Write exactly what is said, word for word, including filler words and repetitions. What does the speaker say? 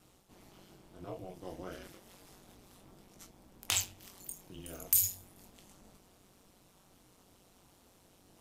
And that won't go away. The uh,